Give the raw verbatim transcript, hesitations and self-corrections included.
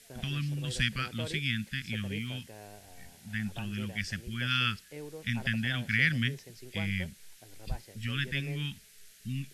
todo el mundo sepa lo siguiente, y lo digo dentro de lo que se pueda entender o creerme, eh, yo le tengo un